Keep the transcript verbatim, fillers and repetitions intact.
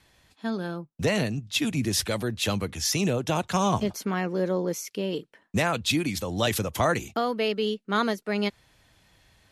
Hello. Then Judy discovered Chumba Casino dot com. It's my little escape. Now Judy's the life of the party. Oh, baby, mama's bringing...